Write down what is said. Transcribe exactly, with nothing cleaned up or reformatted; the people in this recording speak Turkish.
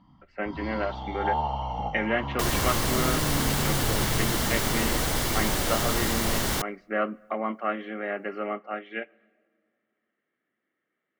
Sence ne dersin böyle? Evden çalışmak mı? Yoksa ofise gitmek mi? Hangisi daha verimli? Hangisi daha avantajlı veya dezavantajlı?